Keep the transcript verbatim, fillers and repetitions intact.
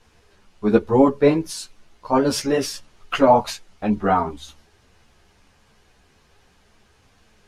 with the Broadbents, Collersless, Clarks and Browns.